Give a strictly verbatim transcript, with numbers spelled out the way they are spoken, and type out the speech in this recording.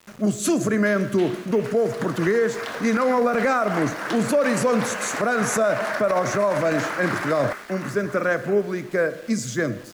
o sofrimento do povo português e não alargarmos os horizontes de esperança para os jovens em Portugal. Um Presidente da República exigente.